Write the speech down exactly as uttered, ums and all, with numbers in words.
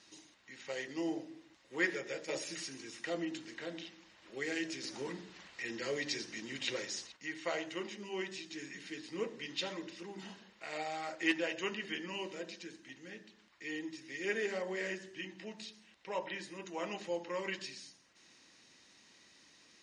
If I know whether that assistance is coming to the country, where it is gone, and how it has been utilized. If I don't know it, it is, if it's not been channeled through me, uh, and I don't even know that it has been made, and the area where it's being put probably is not one of our priorities,